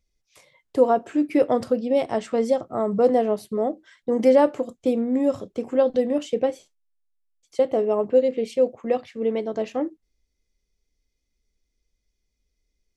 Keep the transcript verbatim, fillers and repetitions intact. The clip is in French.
Tu n'auras plus que, entre guillemets, à choisir un bon agencement. Donc déjà, pour tes murs, tes couleurs de murs, je sais pas si déjà tu avais un peu réfléchi aux couleurs que tu voulais mettre dans ta chambre.